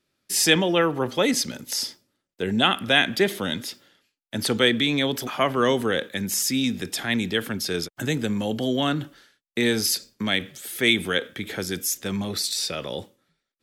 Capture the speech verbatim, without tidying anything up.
similar replacements. They're not that different. And so by being able to hover over it and see the tiny differences, I think the mobile one is my favorite because it's the most subtle.